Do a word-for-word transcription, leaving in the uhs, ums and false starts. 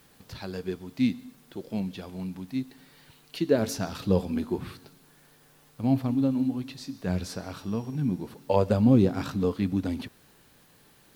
طلبه بودید، تو قوم جوان بودید، کی درس اخلاق میگفت؟ امام فرمودن اون موقع کسی درس اخلاق نمیگفت، آدمای اخلاقی بودن که